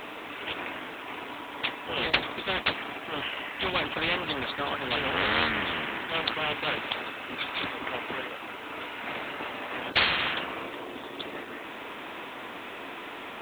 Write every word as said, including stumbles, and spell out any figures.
You're waiting for the engine to start anyway. That's bad day.